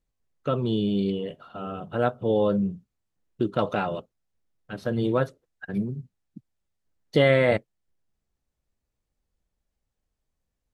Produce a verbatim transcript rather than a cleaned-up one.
ก็มีเอ่อพระพลคือเก่าๆอ่ะอัศนีวสันต์แจ้